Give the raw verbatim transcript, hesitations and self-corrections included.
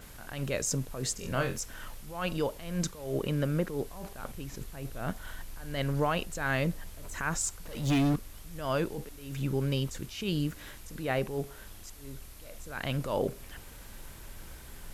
and get some post-it notes. Write your end goal in the middle of that piece of paper, and then write down a task that you know or believe you will need to achieve to be able to get to that end goal.